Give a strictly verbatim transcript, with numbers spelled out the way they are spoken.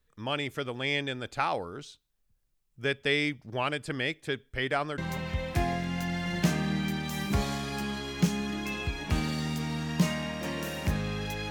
money for the land and the towers that they wanted to make to pay down their...